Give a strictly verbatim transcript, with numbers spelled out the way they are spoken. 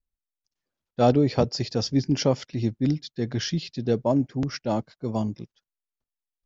Dadurch hat sich das wissenschaftliche Bild der Geschichte der Bantu stark gewandelt.